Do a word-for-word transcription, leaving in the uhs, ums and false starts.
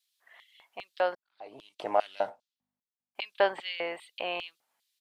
Entonces, ay, qué mala. Entonces, eh,